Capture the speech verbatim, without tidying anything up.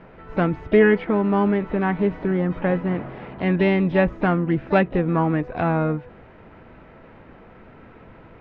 some spiritual moments in our history and present, and then just some reflective moments of